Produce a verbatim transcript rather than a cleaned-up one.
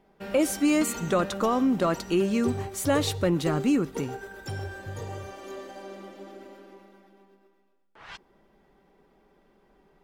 S B S dot com dot A you slash Punjabi उत्ते।